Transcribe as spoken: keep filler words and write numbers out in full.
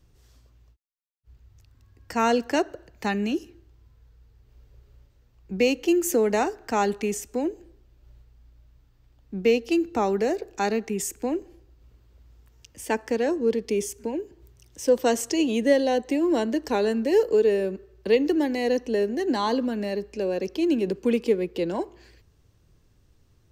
கால் cup தண்ணி, baking soda கால் teaspoon, baking powder அரை teaspoon, சர்க்கரை ஒரு டீஸ்பூன். ஸோ ஃபஸ்ட்டு இது எல்லாத்தையும் வந்து கலந்து ஒரு ரெண்டு மணி நேரத்துலேருந்து நாலு மணி நேரத்தில் வரைக்கும் நீங்கள் இது புளிக்க வைக்கணும்.